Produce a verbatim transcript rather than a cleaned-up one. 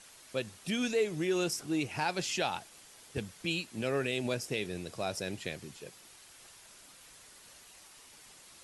but do they realistically have a shot to beat Notre Dame West Haven in the Class M championship?